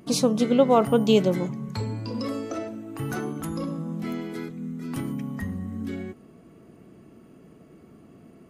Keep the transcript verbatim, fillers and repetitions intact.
সবজিগুলো পরপর দিয়ে দেবো।